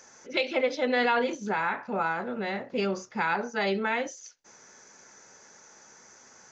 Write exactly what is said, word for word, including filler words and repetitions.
Sem querer generalizar, claro, né? Tem os casos aí, mas